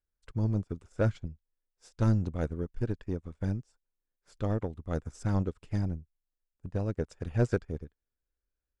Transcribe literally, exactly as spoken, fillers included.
moments of the session, stunned by the rapidity of events, startled by the sound of cannon, the delegates had hesitated.